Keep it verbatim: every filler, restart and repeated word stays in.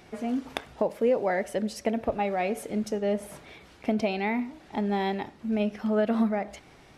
Hopefully it works. I'm just gonna put my rice into this container and then make a little rectangle.